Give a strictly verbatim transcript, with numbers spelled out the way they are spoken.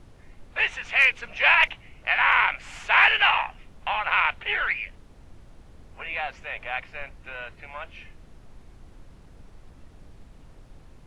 This is Handsome Jack, and I'm signing off on Hyperion. What do you guys think? Accent uh, too much?